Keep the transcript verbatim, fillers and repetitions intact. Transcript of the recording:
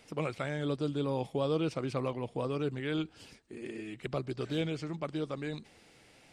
Bueno, están en el hotel de los jugadores, habéis hablado con los jugadores, Miguel, eh, ¿qué pálpito tienes? Es un partido también